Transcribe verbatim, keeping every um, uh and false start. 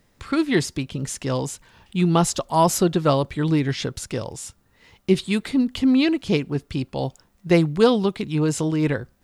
improve your speaking skills, you must also develop your leadership skills. If you can communicate with people, they will look at you as a leader.